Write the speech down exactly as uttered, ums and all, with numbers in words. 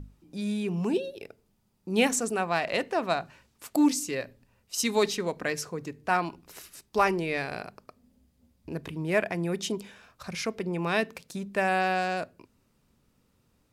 И мы, не осознавая этого, в курсе всего, чего происходит. Там в плане, например, они очень хорошо поднимают какие-то